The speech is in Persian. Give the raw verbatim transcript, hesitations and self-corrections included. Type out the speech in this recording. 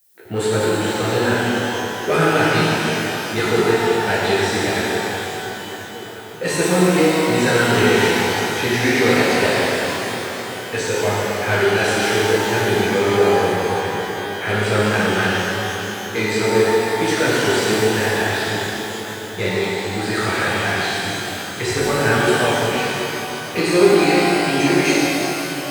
مثبت وجود داده نشد و هم وقتی یه خورده برجسته کرده. استفان میگه میزنم بهش چجوری جرأت کرد. استفان هر دو دستش رو به کم دیوار رو آورد. هنوزم نرمن الیزابت هیچ از جستجو نداشت. یعنی روزی خواهد داشت. استفان هنوز آب میشه. الیزابت میگه اینجوری میشه